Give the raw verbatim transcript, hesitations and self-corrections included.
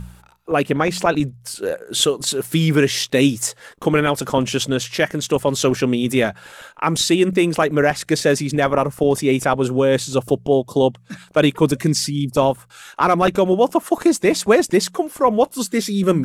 like in my slightly uh, sort of feverish state, coming in out of consciousness, checking stuff on social media, I'm seeing things like Maresca says he's never had a forty-eight hours worse as a football club that he could have conceived of. And I'm like, oh, well, what the fuck is this? Where's this come from? What does this even